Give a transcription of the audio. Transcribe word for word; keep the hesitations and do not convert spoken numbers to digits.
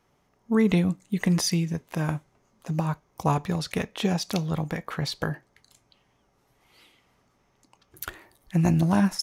redo, you can see that the, the Bach globules get just a little bit crisper. And then the last